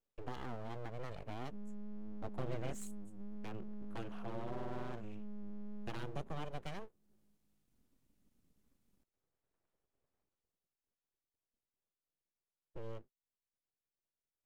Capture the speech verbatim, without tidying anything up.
بقى ويلا بينا الإجابات وكل ليست كان كان حوار. كان عندكم برضه كده؟ مم.